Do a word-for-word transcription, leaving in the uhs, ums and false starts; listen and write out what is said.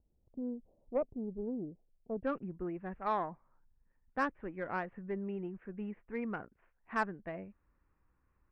Hmm, what do you believe? Or don't you believe at all? That's what your eyes have been meaning for these three months, haven't they?